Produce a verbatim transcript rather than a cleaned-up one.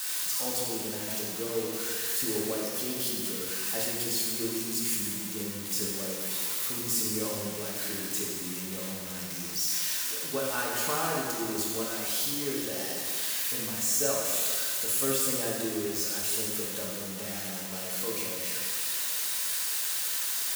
ultimately going to have to go to a white gatekeeper, I think it's real easy for you to begin to like policing your own black creativity and your own ideas. What I try to do is when I hear that in myself, the first thing I do is I think of doubling down and like, okay,